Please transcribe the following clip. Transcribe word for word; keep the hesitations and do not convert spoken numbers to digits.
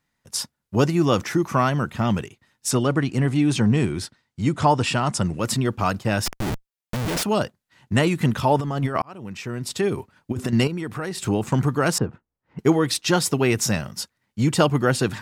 Whether you love true crime or comedy, celebrity interviews or news, you call the shots on what's in your podcast. Guess what? Now you can call them on your auto insurance too with the Name Your Price tool from Progressive. It works just the way it sounds. You tell Progressive